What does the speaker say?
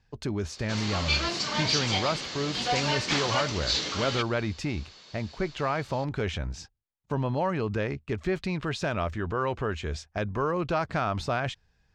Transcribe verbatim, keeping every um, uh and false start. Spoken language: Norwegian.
to withstand the elements, featuring rust-proof stainless steel hardware, weather-ready teak, and quick-dry foam cushions. For Memorial Day, get fifteen percent off your Burrow purchase at burrow dot com slash